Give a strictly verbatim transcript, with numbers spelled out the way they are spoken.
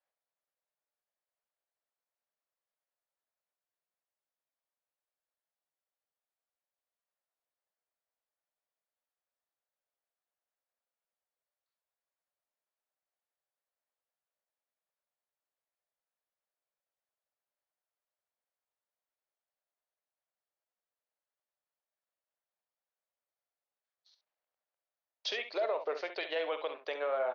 Sí, claro, perfecto. Ya igual cuando tenga